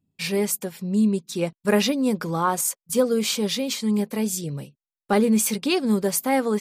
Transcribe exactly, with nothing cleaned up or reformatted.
жестов, мимики, выражение глаз, делающее женщину неотразимой. Полина Сергеевна удостаивалась